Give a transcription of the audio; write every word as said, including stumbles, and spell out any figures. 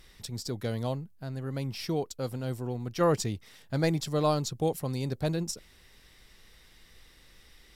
Still going on, and they remain short of an overall majority and may need to rely on support from the independents.